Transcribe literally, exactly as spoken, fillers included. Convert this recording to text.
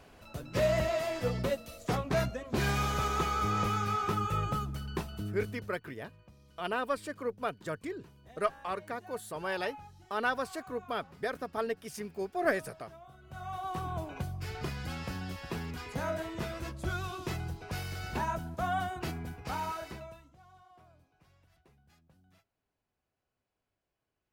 फिर्ती प्रक्रिया अनावश्यक रूपमा जटिल र अर्काको समयलाई अनावश्यक रूपमा व्यर्थ फाल्ने किसिमको पो रहेछ त।